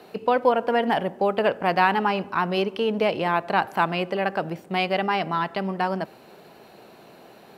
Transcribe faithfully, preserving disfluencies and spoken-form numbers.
ഇപ്പോൾ പുറത്തുവരുന്ന റിപ്പോർട്ടുകൾ പ്രധാനമായും അമേരിക്ക ഇന്ത്യ യാത്ര സമയത്തിലടക്കം വിസ്മയകരമായ മാറ്റമുണ്ടാകുന്ന